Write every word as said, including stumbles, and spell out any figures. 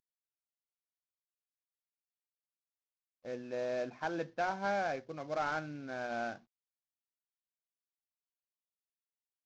ال- الحل بتاعها هيكون عبارة عن